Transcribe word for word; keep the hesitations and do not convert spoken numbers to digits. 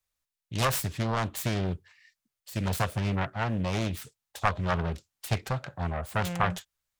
yes, if you want to see myself and Emer and Maeve talking a lot about TikTok on our first mm. part